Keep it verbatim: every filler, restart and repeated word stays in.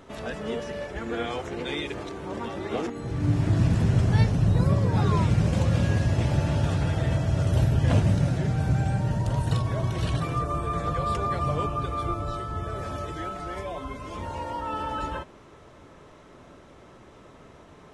No, no you don't.